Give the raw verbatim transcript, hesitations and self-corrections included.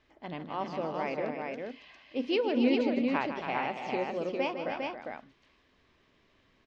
and I'm also a writer. If you were new to the podcast, here's a little background.